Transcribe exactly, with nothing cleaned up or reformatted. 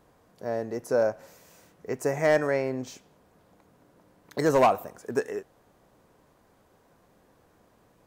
and it's a it's a hand range. It does a lot of things. It, it,